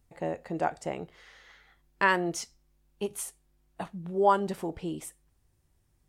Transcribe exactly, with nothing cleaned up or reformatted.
conducting. And it's a wonderful piece.